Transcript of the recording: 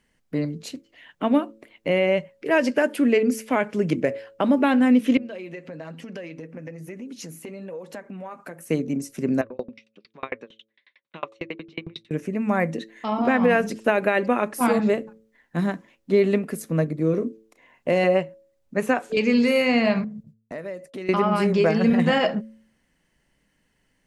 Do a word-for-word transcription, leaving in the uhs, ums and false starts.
benim için. Ama e, birazcık daha türlerimiz farklı gibi. Ama ben hani film de ayırt etmeden, tür de ayırt etmeden izlediğim için seninle ortak muhakkak sevdiğimiz filmler olmuştur, vardır. Tavsiye edebileceğim bir sürü film vardır. Ben Aa, birazcık daha galiba aksiyon süper. ve aha, gerilim kısmına gidiyorum. E, mesela Gerilim. evet, Aa, gerilimciyim ben. gerilimde